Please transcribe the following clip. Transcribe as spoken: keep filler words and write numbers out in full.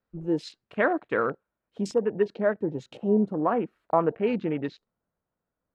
this character, he said that this character just came to life on the page, and he just